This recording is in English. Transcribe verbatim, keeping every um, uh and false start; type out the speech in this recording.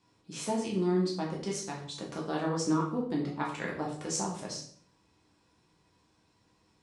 He says he learns by the dispatch that the letter was not opened after it left this office.